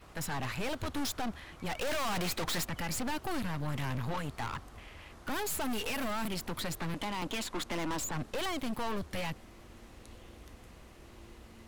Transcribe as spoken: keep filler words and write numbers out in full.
saada helpotusta ja eroahdistuksesta kärsivää koiraa voidaan hoitaa. Kanssani eroahdistuksesta on tänään keskustelemassa eläinten kouluttaja